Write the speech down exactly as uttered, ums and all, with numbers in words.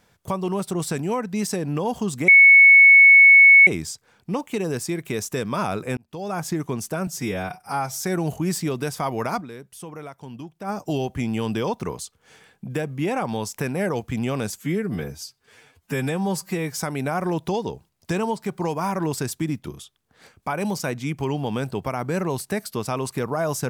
Cuando nuestro Señor dice no juzguéis, no quiere decir que esté mal en toda circunstancia hacer un juicio desfavorable sobre la conducta u opinión de otros. Debiéramos tener opiniones firmes. Tenemos que examinarlo todo. Tenemos que probar los espíritus. Paremos allí por un momento para ver los textos a los que Ryle se